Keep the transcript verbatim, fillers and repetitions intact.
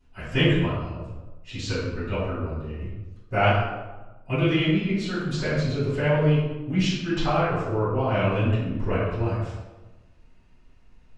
"I think, my love," she said to her daughter one day, "that, under the immediate circumstances of the family, we should retire for a while into private life."